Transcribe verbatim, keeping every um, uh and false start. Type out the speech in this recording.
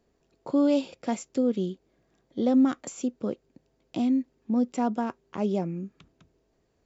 Kueh Kasturi, Lemak Siput and Murtabak Ayam